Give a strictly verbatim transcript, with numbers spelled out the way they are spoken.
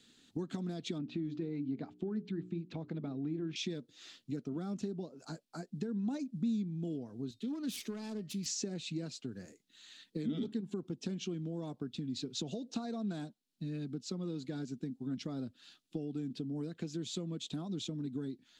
We're coming at you on Tuesday. You got forty-three feet talking about leadership. You got the roundtable. I, I, there might be more. Was doing a strategy sesh yesterday and mm. looking for potentially more opportunities. So, so hold tight on that. Uh, but some of those guys, I think we're going to try to fold into more of that because there's so much talent. There's so many great